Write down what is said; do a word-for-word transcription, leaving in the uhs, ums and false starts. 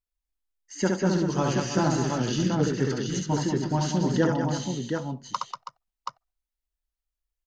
Certains ouvrages fins et fragiles peuvent être dispensés des poinçons de garantie.